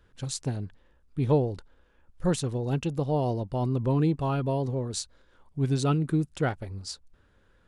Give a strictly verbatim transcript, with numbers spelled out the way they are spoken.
Just then, behold, Percival entered the hall upon the bony piebald horse, with his uncouth trappings.